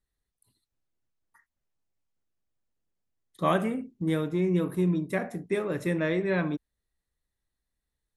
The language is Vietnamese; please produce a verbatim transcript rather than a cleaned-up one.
Có chứ, nhiều chứ, nhiều khi mình chat trực tiếp ở trên đấy, thế là mình